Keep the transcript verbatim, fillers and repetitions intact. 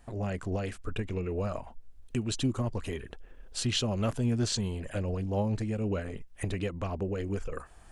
like life particularly well. It was too complicated. She saw nothing of the scene and only longed to get away and to get Bob away with her.